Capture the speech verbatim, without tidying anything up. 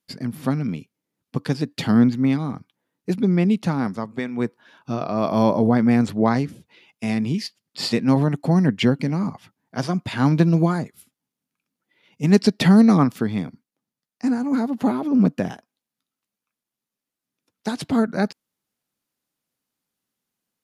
in front of me because it turns me on. There's been many times I've been with a, a, a white man's wife, and he's sitting over in the corner jerking off as I'm pounding the wife. And it's a turn on for him. And I don't have a problem with that. That's part, that's